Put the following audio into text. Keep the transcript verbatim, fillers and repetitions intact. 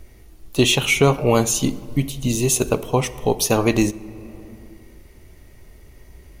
Des chercheurs ont ainsi utilisé cette approche pour observer les étoiles.